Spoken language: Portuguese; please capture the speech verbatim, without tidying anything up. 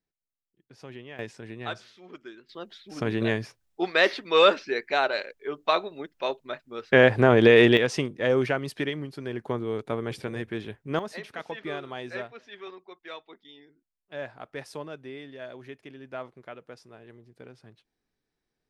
São geniais, são geniais. Absurdas, são absurdas, São cara. geniais. O Matt Mercer, cara, eu pago muito pau pro Matt Mercer. É, não, ele, é- ele é, assim, é, eu já me inspirei muito nele quando eu tava mestrando R P G. Não assim É de ficar copiando, impossível, mas é a, impossível não copiar um pouquinho. é, a persona dele, a- o jeito que ele lidava com cada personagem é muito interessante.